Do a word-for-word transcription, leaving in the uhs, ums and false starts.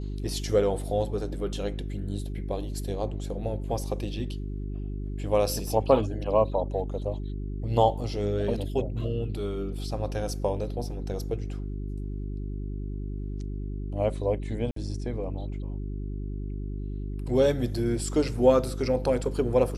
Et si tu veux aller en France, bah, tu as des vols directs depuis Nice, depuis Paris, et cetera. Donc c'est vraiment un point stratégique. Puis voilà, Tu c'est c'est prends pas bien. les Émirats par rapport au Qatar? Non, je... il y Ah, a trop de d'accord. monde, euh, ça m'intéresse pas. Honnêtement, ça m'intéresse pas du tout. Ouais, faudrait que tu viennes visiter vraiment, tu vois. Ouais, mais de ce que je vois, de ce que j'entends et tout, après, bon voilà, faut